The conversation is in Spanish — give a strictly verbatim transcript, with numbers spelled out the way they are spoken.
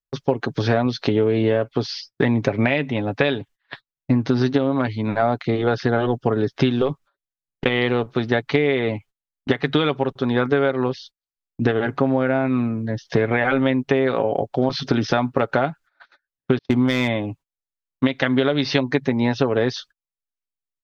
pues porque pues eran los que yo veía pues en internet y en la tele. Entonces yo me imaginaba que iba a ser algo por el estilo, pero pues ya que ya que tuve la oportunidad de verlos, de ver cómo eran este realmente o, o cómo se utilizaban por acá, pues sí me me cambió la visión que tenía sobre eso.